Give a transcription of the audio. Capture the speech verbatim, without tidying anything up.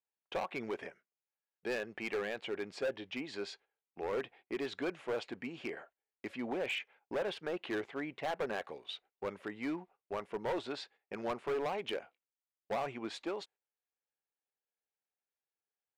talking with him. Then Peter answered and said to Jesus, "Lord, it is good for us to be here. If you wish, let us make here three tabernacles, one for you, one for Moses, and one for Elijah." While he was still